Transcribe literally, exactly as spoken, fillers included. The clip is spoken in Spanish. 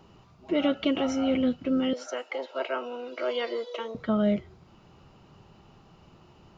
pero quien recibió los primeros ataques fue Ramón Royal de Trancavel.